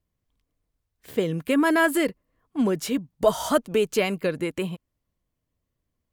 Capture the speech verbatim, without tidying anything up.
Film کے مناظر مجھے بہت بے چین کر دیتے ہیں۔